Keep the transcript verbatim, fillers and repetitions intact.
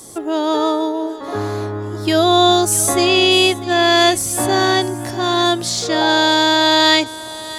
You'll see the sun come shine.